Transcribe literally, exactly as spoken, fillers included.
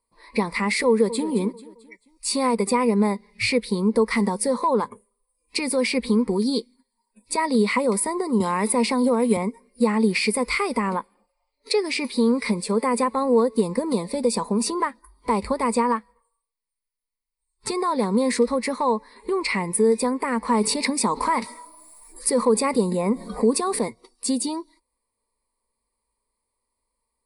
让它受热均匀。亲爱的家人们，视频都看到最后了。制作视频不易，家里还有三个女儿在上幼儿园，压力实在太大了。这个视频恳求大家帮我点个免费的小红心吧，拜托大家啦！煎到两面熟透之后，用铲子将大块切成小块，最后加点盐、胡椒粉、鸡精。